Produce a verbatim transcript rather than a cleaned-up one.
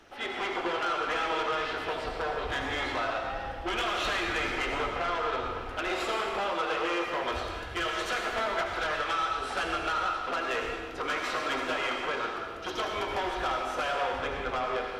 A few people going out with the Animal Liberation Front Support Group newsletter. We're not ashamed of these people, we're proud of them. And it's so important that they hear from us. You know, just take a photograph today of the march and send them that, that's plenty to make somebody's day in prison. Just drop them a postcard and say hello, thinking about you.